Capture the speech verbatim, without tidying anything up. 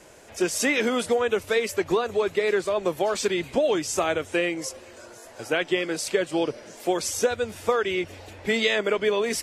to see who's going to face the Glenwood Gators on the varsity boys side of things, as that game is scheduled for seven thirty p m It'll be Lalise